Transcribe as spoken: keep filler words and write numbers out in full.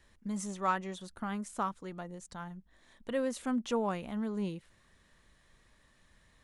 Missus Rogers was crying softly by this time, but it was from joy and relief.